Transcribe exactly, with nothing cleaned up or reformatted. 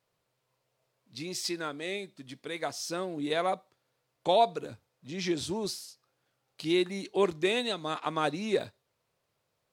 de ensinamento, de pregação, e ela cobra de Jesus que ele ordene a Maria